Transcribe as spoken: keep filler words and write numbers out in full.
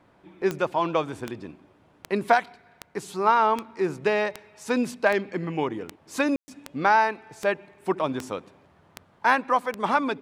is the founder of this religion. In fact, Islam is there since time immemorial, since man set foot on this earth. And Prophet Muhammad